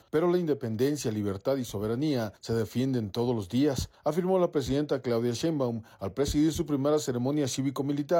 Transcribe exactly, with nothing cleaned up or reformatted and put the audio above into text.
pero la independencia, libertad y soberanía se defienden todos los días, afirmó la presidenta Claudia Sheinbaum al presidir su primera ceremonia cívico-militar